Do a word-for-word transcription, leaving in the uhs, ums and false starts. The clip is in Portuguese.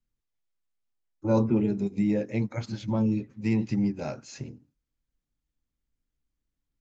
Na altura do dia em que gostas mais de intimidade, sim.